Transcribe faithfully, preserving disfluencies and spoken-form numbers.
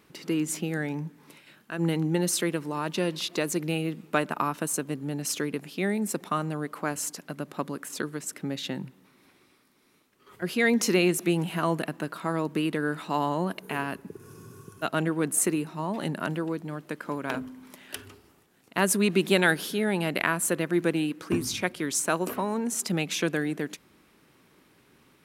today's hearing. I'm an administrative law judge designated by the Office of Administrative Hearings upon the request of the Public Service Commission. Our hearing today is being held at the Carl Bader Hall at the Underwood City Hall in Underwood, North Dakota. As we begin our hearing, I'd ask that everybody please check your cell phones to make sure they're either